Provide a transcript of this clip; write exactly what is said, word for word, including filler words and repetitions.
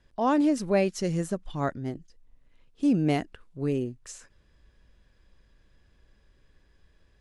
On his way to his apartment, he met Wiggs.